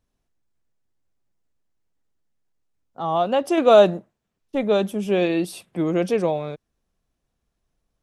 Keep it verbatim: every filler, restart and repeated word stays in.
哦，那这个这个就是比如说这种